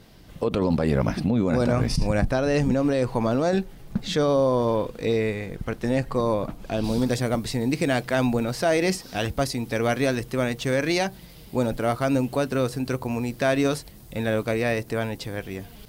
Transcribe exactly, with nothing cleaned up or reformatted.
Otro compañero más. Muy buenas bueno, tardes. Buenas tardes, mi nombre es Juan Manuel. Yo eh, pertenezco al Movimiento Nacional Campesino Indígena acá en Buenos Aires, al espacio interbarrial de Esteban Echeverría, bueno, trabajando en cuatro centros comunitarios en la localidad de Esteban Echeverría.